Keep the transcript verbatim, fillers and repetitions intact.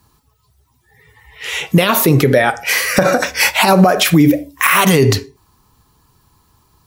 Now think about how much we've added